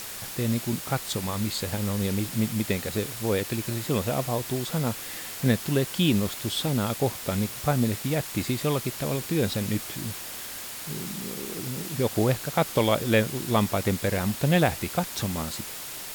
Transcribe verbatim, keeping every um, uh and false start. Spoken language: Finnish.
lähtee niin kuin katsomaan, missä hän on ja mi, mi, mitenkä se voi. Eli silloin se avautuu sana, hänet tulee kiinnostus sanaa kohtaan, niin paimenetkin jätti siis jollakin tavalla työnsä nyt. Joku ehkä katsoi lampaiden perään, mutta ne lähti katsomaan sitä.